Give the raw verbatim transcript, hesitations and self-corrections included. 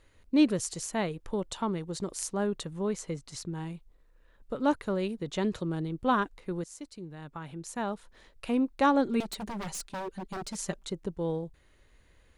Needless to say, poor Tommy was not slow to voice his dismay. But luckily the gentleman in black, who was sitting there by himself, came gallantly to the rescue and intercepted the ball.